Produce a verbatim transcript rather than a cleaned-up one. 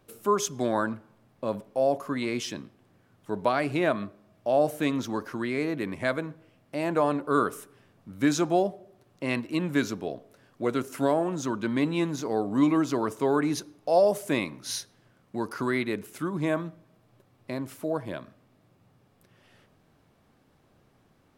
firstborn of all creation. For by him all things were created in heaven and on earth, visible and invisible, whether thrones or dominions or rulers or authorities, all things were created through him and for him.